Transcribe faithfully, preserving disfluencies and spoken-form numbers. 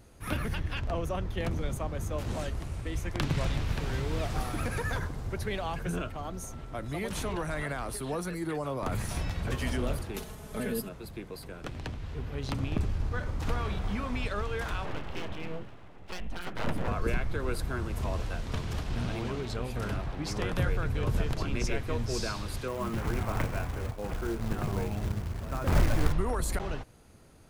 I was on cams and I saw myself like basically running through uh, between office and comms. Right, me and Sean were hanging out, so it wasn't either one of us. How did you do left? Okay, snap his people, Scott. Where'd you meet? Bro, bro, you and me earlier, I would have killed you ten times. Spot reactor was currently called at that moment. No, it was over. Up. We stayed there for a good fifteen Maybe seconds. Maybe a kill cooldown was still on the revive after the whole crew situation. No. Not either Moo or Scott.